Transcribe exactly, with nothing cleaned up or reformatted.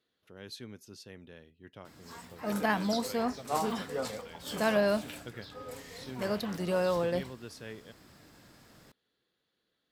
I assume it's the same day you're talking about. 어, 나 안 먹었어요. 기다려요. Okay. 내가 좀 느려요 원래.